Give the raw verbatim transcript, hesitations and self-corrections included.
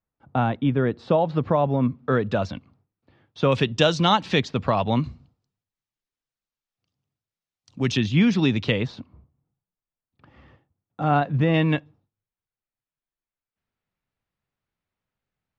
uh, either it solves the problem or it doesn't. So if it does not fix the problem, which is usually the case, uh, then